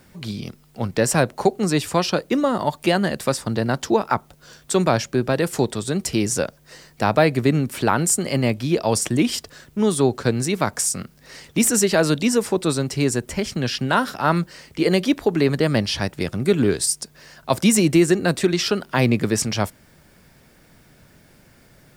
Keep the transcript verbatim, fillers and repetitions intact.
Und deshalb gucken sich Forscher immer auch gerne etwas von der Natur ab, zum Beispiel bei der Photosynthese. Dabei gewinnen Pflanzen Energie aus Licht, nur so können sie wachsen. Ließe sich also diese Photosynthese technisch nachahmen, die Energieprobleme der Menschheit wären gelöst. Auf diese Idee sind natürlich schon einige Wissenschaftler